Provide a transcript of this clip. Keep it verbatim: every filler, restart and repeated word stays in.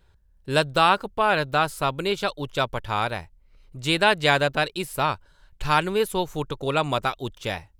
लद्दाख भारत दा सभनें शा उच्चा पठार ऐ, जेह्‌दा जैदातर हिस्सा ठानुएं सौ फुट्ट कोला मता उच्चा ऐ।